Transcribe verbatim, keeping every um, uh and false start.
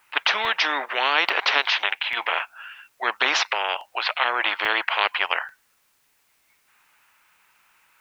The tour drew wide attention in Cuba, where baseball was already very popular.